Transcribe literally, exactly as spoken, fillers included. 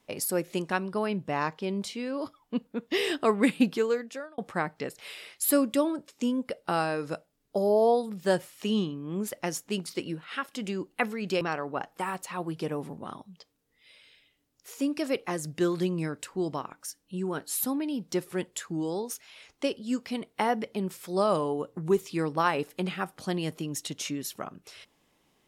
Okay, so I think I'm going back into a regular journal practice. So don't think of all the things as things that you have to do every day, no matter what. That's how we get overwhelmed. Think of it as building your toolbox. You want so many different tools that you can ebb and flow with your life and have plenty of things to choose from.